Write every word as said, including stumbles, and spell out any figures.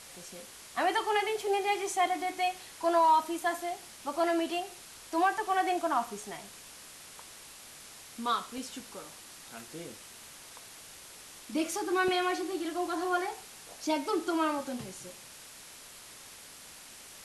আমি তো কোনোদিন শুনি না যে স্যাটারডেতে কোনো অফিস আছে বা কোনো মিটিং। তোমার তো কোনোদিন কোনো অফিস নাই। মা প্লিজ চুপ করো। আন্টি দেখছো তোমার মেয়ে আমার সাথে কিরকম কথা বলে? সে একদম তোমার মতন হয়েছে।